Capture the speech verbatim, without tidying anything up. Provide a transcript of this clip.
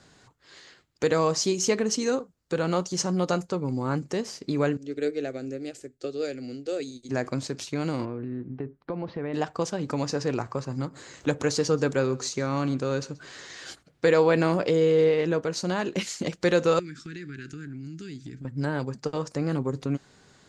Pero sí, sí ha crecido, pero no, quizás no tanto como antes. Igual yo creo que la pandemia afectó a todo el mundo y la concepción o el- de cómo se ven las cosas y cómo se hacen las cosas, ¿no? Los procesos de producción y todo eso. Pero bueno, eh, lo personal, espero todo mejore para todo el mundo y que pues nada, pues todos tengan oportunidad.